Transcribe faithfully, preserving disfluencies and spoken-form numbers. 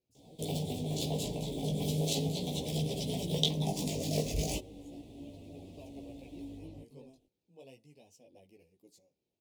मलाई निराशा लागिरहेको छ।